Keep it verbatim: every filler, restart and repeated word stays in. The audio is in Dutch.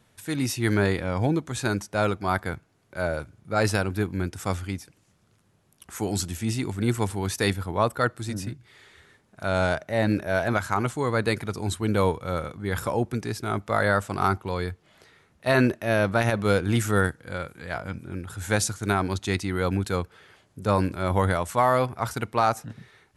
Phillies hiermee uh, honderd procent duidelijk maken. Uh, wij zijn op dit moment de favoriet voor onze divisie. Of in ieder geval voor een stevige wildcard-positie. Mm-hmm. Uh, en, uh, en wij gaan ervoor. Wij denken dat ons window uh, weer geopend is na een paar jaar van aanklooien. En uh, wij hebben liever uh, ja, een, een gevestigde naam als J T Realmuto dan uh, Jorge Alfaro achter de plaat. Mm-hmm.